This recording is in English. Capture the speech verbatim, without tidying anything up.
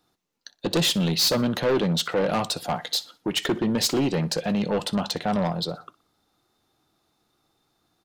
Additionally, some encodings create artifacts which could be misleading to any automatic analyzer.